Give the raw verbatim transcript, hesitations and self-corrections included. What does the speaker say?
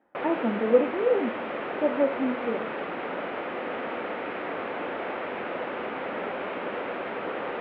"I wonder what it means," said Hortensia.